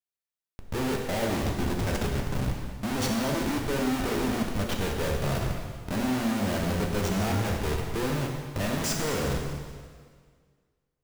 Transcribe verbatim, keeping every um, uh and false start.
They will always be detected. You must never eat their meat or even touch their dead body. Anyone in that never does not have their fin and scale